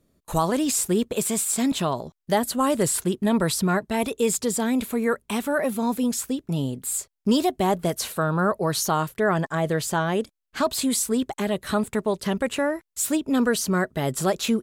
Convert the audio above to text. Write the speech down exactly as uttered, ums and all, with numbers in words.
Quality sleep is essential. That's why the Sleep Number Smart Bed is designed for your ever-evolving sleep needs. Need a bed that's firmer or softer on either side? Helps you sleep at a comfortable temperature? Sleep Number Smart Beds let you